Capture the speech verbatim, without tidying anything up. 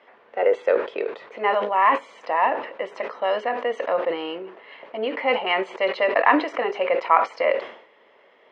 That is so cute. So now the last step is to close up this opening, and you could hand stitch it, but I'm just going to take a top stitch